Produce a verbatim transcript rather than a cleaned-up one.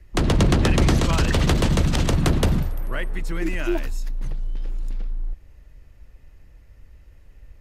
Enemy spotted. Right between the eyes.